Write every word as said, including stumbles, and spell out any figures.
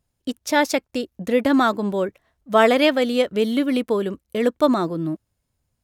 ഇച്ഛാശക്തി ദൃഢമാകുമ്പോൾ വളരെ വലിയ വെല്ലുവിളിപോലും എളുപ്പമാകുന്നു